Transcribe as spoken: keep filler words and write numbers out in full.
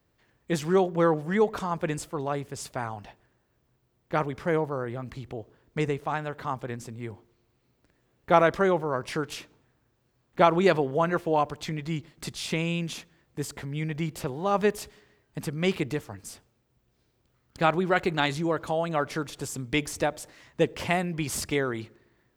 is real, where real confidence for life is found. God, we pray over our young people. May they find their confidence in you. God, I pray over our church. God, we have a wonderful opportunity to change this community, to love it, and to make a difference. God, we recognize you are calling our church to some big steps that can be scary,